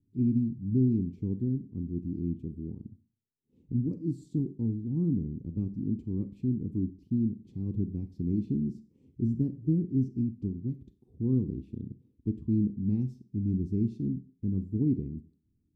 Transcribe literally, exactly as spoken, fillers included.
eighty million children under the age of one. And what is so alarming about the interruption of routine childhood vaccinations is that there is a direct correlation between mass immunization and avoiding